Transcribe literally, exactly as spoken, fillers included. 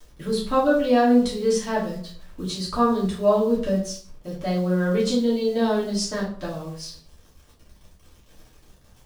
It was probably owing to this habit, which is common to all Whippets, that they were originally known as snap dogs.